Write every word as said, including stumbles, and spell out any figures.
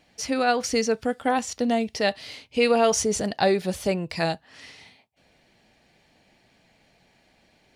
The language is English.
Who else is a procrastinator? Who else is an overthinker?